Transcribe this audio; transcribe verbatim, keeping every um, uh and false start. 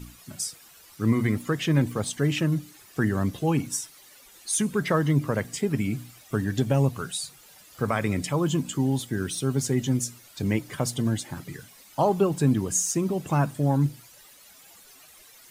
removing friction and frustration for your employees, supercharging productivity for your developers, providing intelligent tools for your service agents to make customers happier, all built into a single platform